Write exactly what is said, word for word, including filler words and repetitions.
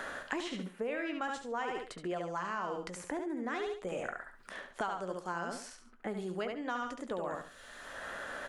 I should very much like to be allowed to spend the night there, thought Little Klaus, and he went and knocked at the door.